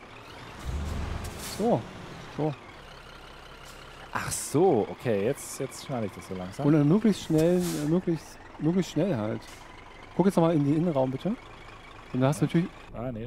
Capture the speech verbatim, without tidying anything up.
So. So. Ach so, okay, jetzt, jetzt schneide ich das so langsam. Und dann möglichst schnell, möglichst, möglichst schnell halt. Guck jetzt nochmal in den Innenraum, bitte. Und da hast du natürlich... Ah, nee.